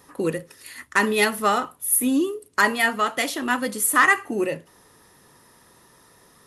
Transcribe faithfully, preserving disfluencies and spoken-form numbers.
Cura. A minha avó, sim, a minha avó até chamava de saracura.